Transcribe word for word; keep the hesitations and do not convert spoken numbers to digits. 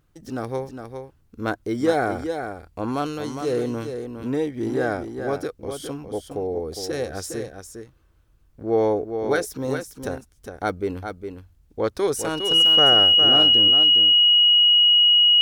gyina hɔ ma eya ɔman no yɛ no na wie ya wɔde ɔsom bɔkɔɔ hyɛ ase wɔ Westminster abenu wɔtoo santen fa London